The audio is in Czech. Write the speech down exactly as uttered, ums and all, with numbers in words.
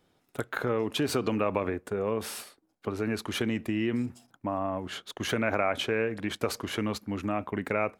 Tak určitě se o tom dá bavit. Jo. Plzeň je zkušený tým, má už zkušené hráče, když ta zkušenost možná kolikrát